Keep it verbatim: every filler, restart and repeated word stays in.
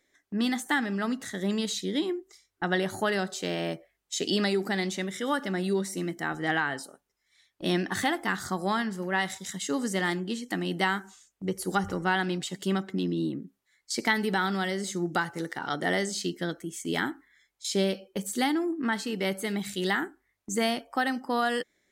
מן הסתם הם לא מתחרים ישירים, אבל יכול להיות ש, שאם היו כאן אנשי מחירות, הם היו עושים את ההבדלה הזאת. החלק האחרון ואולי הכי חשוב, זה להנגיש את המידע בצורה טובה לממשקים הפנימיים. שכאן דיברנו על איזשהו באטל קארד, על איזושהי כרטיסייה, שאצלנו מה שהיא בעצם מכילה, זה קודם כל